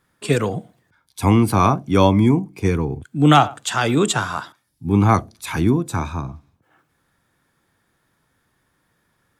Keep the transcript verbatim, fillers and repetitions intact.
계로. 정사 염유 계로. 문학 자유자하. 문학 자유자하.